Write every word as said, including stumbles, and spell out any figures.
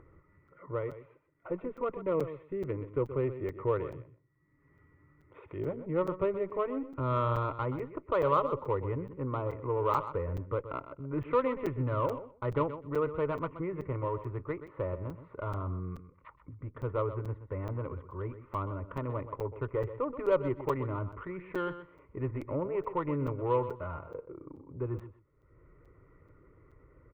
Right. I just want to know if Steven still plays the accordion. Steven, you ever played the accordion? Uh, I used to play a lot of accordion in my little rock band, but uh, the short answer is no. I don't really play that much music anymore, which is a great sadness, um, because I was in this band and it was great fun, and I kind of went cold turkey. I still do have the accordion on. I'm pretty sure it is the only accordion in the world uh, that is